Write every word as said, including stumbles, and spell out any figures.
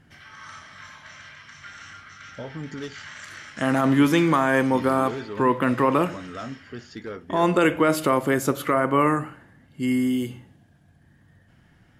Hoffentlich. And I'm using my Moga Pro controller on the request of a subscriber. He